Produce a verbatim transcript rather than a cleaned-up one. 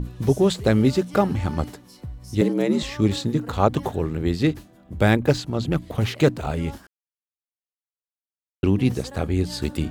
بہٕ گوس تمہ وز کم ہٮ۪متھ ییٚلہ میٲنس شُرۍ سٕنٛد کھاتہٕ کھولنہٕ وز بینکس منٛز مےٚ کھوشکیتھ آیہ ضروری دستاویز سۭتی۔